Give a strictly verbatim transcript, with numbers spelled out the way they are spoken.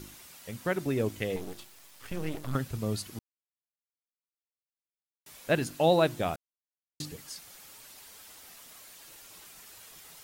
incredibly okay, which really aren't the most. That is all I've got.